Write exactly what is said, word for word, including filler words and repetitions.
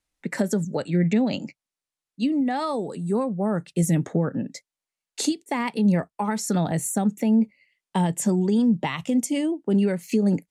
because of what you're doing. You know your work is important. Keep that in your arsenal as something uh, to lean back into when you are feeling